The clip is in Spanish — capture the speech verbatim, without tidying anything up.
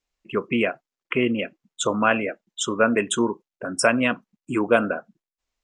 Etiopía, Kenia, Somalia, Sudán del Sur, Tanzania y Uganda.